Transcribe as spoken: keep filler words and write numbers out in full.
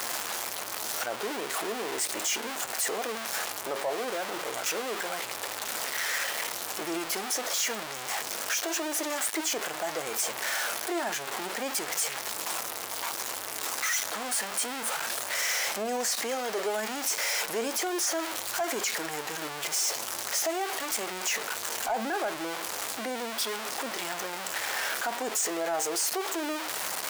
Рабыня их вынула из печи, обтерла, на полу рядом положила и говорит: «Веридион заточенные, что же вы зря в печи пропадаете? Пряжу не придете». Что за диво? Не успела договорить, веретенца овечками обернулись. Стоят пять овечек, одна в одну, беленькие, кудрявые. Копытцами разом стукнули